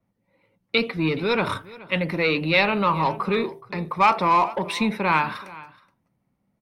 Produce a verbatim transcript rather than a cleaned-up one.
Ik wie it wurdich en ik reagearre nochal krú en koartôf op syn fraach.